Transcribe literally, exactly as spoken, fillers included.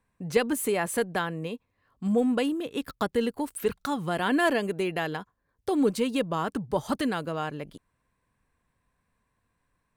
جب سیاست دان نے ممبئی میں ایک قتل کو فرقہ وارانہ رنگ دے ڈالا تو مجھے یہ بات بہت ناگوار لگی۔